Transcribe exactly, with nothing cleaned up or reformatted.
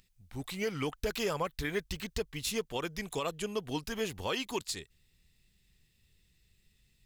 বুকিংয়ের লোকটাকে আমার ট্রেনের টিকিটটা পিছিয়ে পরের দিন করার জন্য বলতে বেশ ভয়ই করছে।